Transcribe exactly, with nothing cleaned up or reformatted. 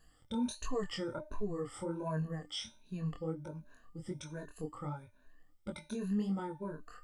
"Don't torture a poor, forlorn wretch," he implored them with a dreadful cry, "but give me my work.